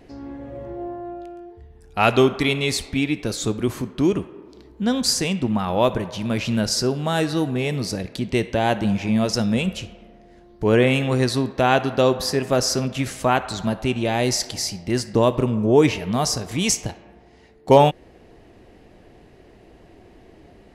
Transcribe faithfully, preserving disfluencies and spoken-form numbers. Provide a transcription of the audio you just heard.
A doutrina espírita sobre o futuro, não sendo uma obra de imaginação mais ou menos arquitetada engenhosamente, porém o resultado da observação de fatos materiais que se desdobram hoje à nossa vista, com